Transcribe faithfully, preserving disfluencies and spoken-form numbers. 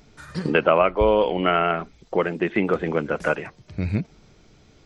De tabaco, unas cuarenta y cinco o cincuenta hectáreas. Uh-huh.